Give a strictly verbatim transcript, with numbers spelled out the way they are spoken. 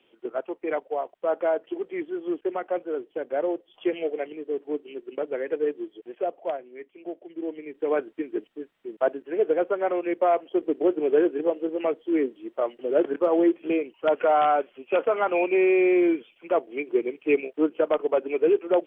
dzakatopera kwako. Saka tiri kuti isusu semakanzera tichagarawo tichemwa kuna minista kuti dzimwe dzimba dzakaita saidzodzo dzisapwanywe, tingokumbirawo minista vadzipinze musystem. But dzinenge dzakasanganawo nepamusoro pebhoo, dzimwe dzacho dziri pamusoro pemasuweji, pamwe dzacho dziri paweight lane, saka dzichasanganawo nezvisingabvumidzwe nemutemo, so dzichabatwa. But dzimwe dzacho toda